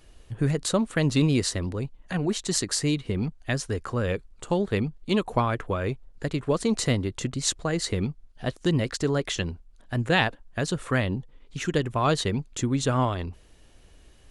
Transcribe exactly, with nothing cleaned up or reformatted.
who had some friends in the assembly and wished to succeed him as their clerk, told him in a quiet way that it was intended to displace him at the next election, and that, as a friend, he should advise him to resign.